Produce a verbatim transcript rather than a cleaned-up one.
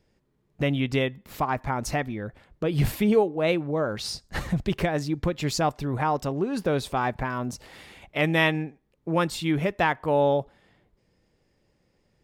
than you did five pounds heavier, but you feel way worse because you put yourself through hell to lose those five pounds. And then once you hit that goal,